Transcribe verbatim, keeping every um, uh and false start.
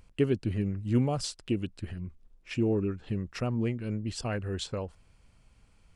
"Give it to him. You must give it to him," she ordered him, trembling and beside herself.